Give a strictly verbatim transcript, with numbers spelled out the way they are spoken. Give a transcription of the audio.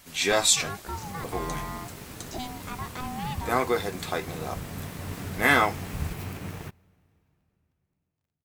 gesture of a wing. Then I'll go ahead and tighten it up. Now,